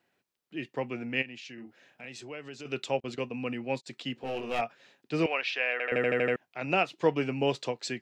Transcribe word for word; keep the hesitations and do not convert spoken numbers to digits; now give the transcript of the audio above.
is probably the main issue. And it's whoever is at the top has got the money, wants to keep hold of that, doesn't want to share it. And that's probably the most toxic